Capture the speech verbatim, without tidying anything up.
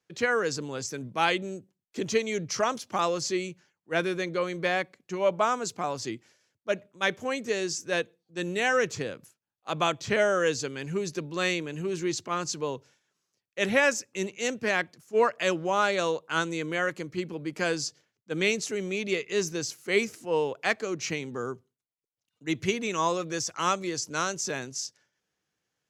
the terrorism list. And Biden continued Trump's policy rather than going back to Obama's policy. But my point is that the narrative about terrorism and who's to blame and who's responsible, it has an impact for a while on the American people because the mainstream media is this faithful echo chamber repeating all of this obvious nonsense